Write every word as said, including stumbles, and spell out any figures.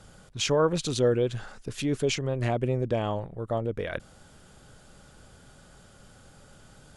The shore was deserted. The few fishermen inhabiting the down were gone to bed.